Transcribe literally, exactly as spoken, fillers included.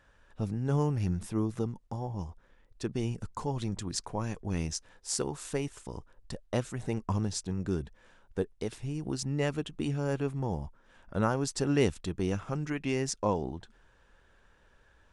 have known him through them all, to be, according to his quiet ways, so faithful to everything honest and good, that if he was never to be heard of more, and I was to live to be a hundred years old,